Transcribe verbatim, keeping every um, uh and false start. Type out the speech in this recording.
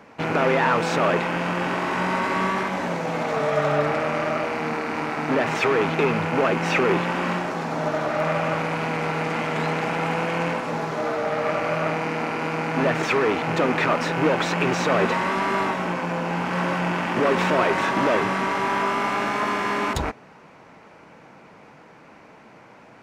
Barrier outside. Left three, in, white three. Left three, don't cut, rocks inside. White five, low.